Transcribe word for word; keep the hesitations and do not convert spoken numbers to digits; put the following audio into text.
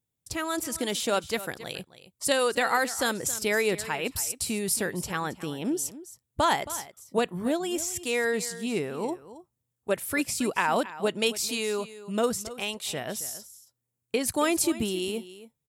talents is going to show up differently. So there are some stereotypes to certain talent themes, but what really scares you, what freaks you out, what makes you most anxious is going to be